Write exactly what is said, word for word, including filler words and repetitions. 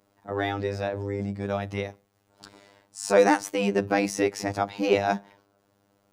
around is a really good idea. So that's the, the basic setup here.